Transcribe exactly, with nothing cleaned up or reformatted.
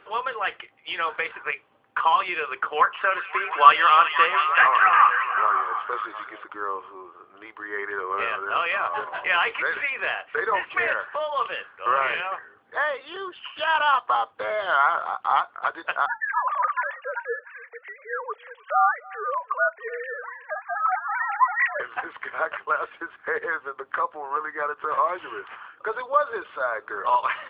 woman, like, you know, basically call you to the court, so to speak, while you're on stage? Oh, yeah, especially if you get the girl who's inebriated or whatever. Yeah. Oh, yeah. Uh, yeah, I can they, see that. They don't this care. Man's full of it. Oh, right. You know? Hey, you shut up up there. I, I, I, I did. I, this guy clapped his hands and the couple really got into an argument because it was his side girl. Oh.